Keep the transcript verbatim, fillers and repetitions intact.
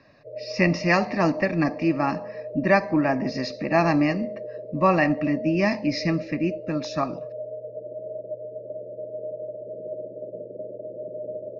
Sense altra alternativa, Dràcula desesperadament vola en ple dia i sent ferit pel sol.